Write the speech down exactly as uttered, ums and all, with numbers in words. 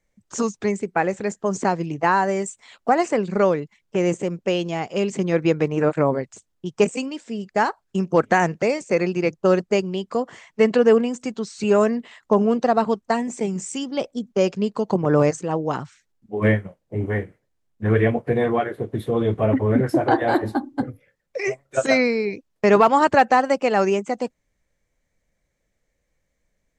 sus principales responsabilidades? ¿Cuál es el rol que desempeña el señor Bienvenido Roberts? ¿Y qué significa, importante, ser el director técnico dentro de una institución con un trabajo tan sensible y técnico como lo es la U A F? Bueno, Ivette, deberíamos tener varios episodios para poder desarrollar eso. Sí, pero vamos a tratar de que la audiencia te